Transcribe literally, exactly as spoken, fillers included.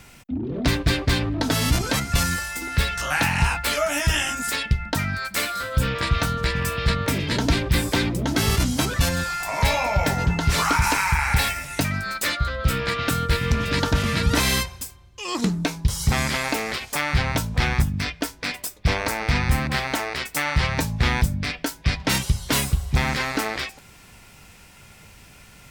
Clap your hands. All right.